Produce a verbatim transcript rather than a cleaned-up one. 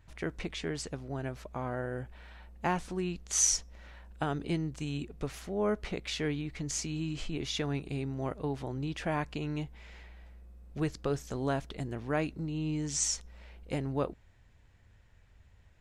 After pictures of one of our athletes. Um, in the before picture, you can see he is showing a more oval knee tracking with both the left and the right knees. And what